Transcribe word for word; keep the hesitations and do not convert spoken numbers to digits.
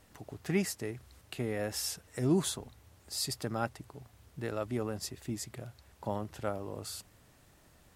poco triste, que es el uso sistemático de la violencia física contra los